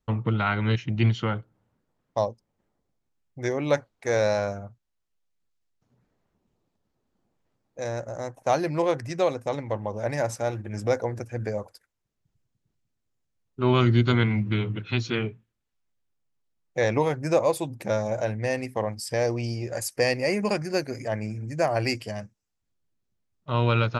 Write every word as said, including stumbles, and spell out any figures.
طب كل حاجة ماشي، اديني سؤال. حاضر. بيقول لك آه، آه، آه، تتعلم لغة جديدة ولا تتعلم برمجة؟ يعني أسهل بالنسبة لك أو أنت تحب إيه أكتر؟ لغة جديدة من ب- من حيث إيه؟ آه، لغة جديدة أقصد كألماني، فرنساوي، أسباني، أي لغة جديدة ج- يعني جديدة عليك يعني. اه ولا